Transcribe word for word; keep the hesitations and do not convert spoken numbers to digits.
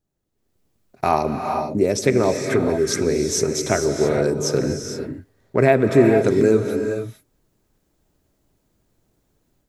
Um, yeah, it's taken off tremendously since Tiger Woods. And what happened to you at the Live?